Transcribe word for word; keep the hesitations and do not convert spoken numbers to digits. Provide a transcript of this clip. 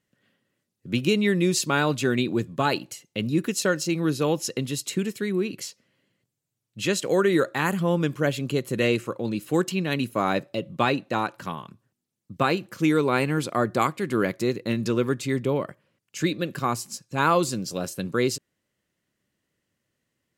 Begin your new smile journey with Byte, and you could start seeing results in just two to three weeks. Just order your at-home impression kit today for only fourteen ninety-five at byte dot com. Byte clear liners are doctor-directed and delivered to your door. Treatment costs thousands less than braces.